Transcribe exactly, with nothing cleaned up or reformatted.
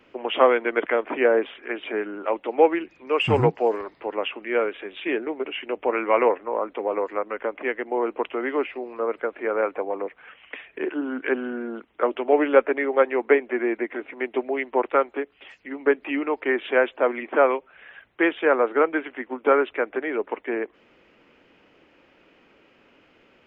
como saben, de mercancía es, es el automóvil, no solo uh-huh. por, por las unidades en sí, el número, sino por el valor, ¿no? Alto valor. La mercancía que mueve el puerto de Vigo es una mercancía de alto valor. El, el automóvil ha tenido un año veinte de, de crecimiento muy importante y un veintiuno que se ha estabilizado pese a las grandes dificultades que han tenido, porque